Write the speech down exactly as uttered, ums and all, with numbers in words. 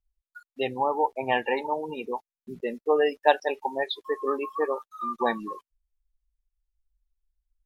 De nuevo en el Reino Unido, intentó dedicarse al comercio petrolífero en Wembley.